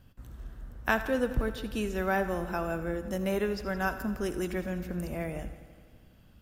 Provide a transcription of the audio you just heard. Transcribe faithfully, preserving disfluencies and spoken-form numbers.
After the Portuguese arrival, however, the natives were not completely driven from the area.